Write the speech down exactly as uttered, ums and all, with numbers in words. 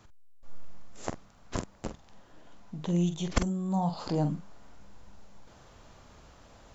да иди ты нахрен